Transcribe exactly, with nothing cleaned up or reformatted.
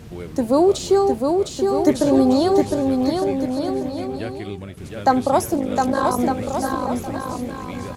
Ты выучил, ты выучил, ты применил, ты применил, ты применил. Там просто, там просто, там просто.